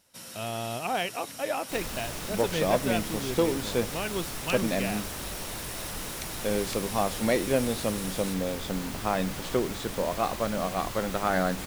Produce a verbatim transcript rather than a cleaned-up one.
Uh, all right, I'll, I'll take that. Vokser op i en forståelse for den anden. Uh, så du har somalierne, som, som, uh, som har en forståelse for araberne, og araberne, der har en